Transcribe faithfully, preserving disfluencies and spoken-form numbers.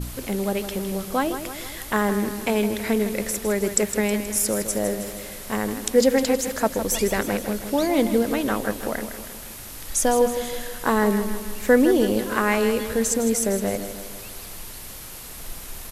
and what it can look like, um, and kind of explore the different sorts of, um, the different types of couples who that might work for and who it might not work for. So um, for me, I personally serve it